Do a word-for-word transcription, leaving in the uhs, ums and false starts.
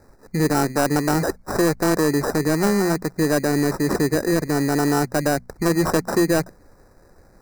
Virág Barnabás szólt arról is, hogy a vállalatok jövedelmezősége érdemben emelkedett, vagyis egy cégek